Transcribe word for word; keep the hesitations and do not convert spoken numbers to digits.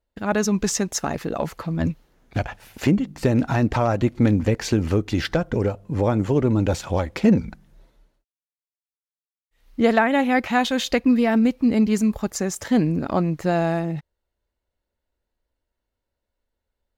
gerade so ein bisschen Zweifel aufkommen. Ja, findet denn ein Paradigmenwechsel wirklich statt oder woran würde man das auch erkennen? Ja, leider, Herr Kerscher, stecken wir ja mitten in diesem Prozess drin und äh,